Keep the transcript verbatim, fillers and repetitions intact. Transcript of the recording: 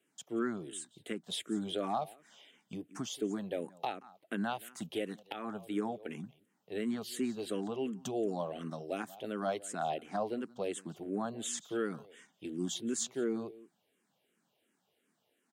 screws. You take the screws off, you push the window up enough to get it out of the opening, and then you'll see there's a little door on the left and the right side held into place with one screw. You loosen the screw,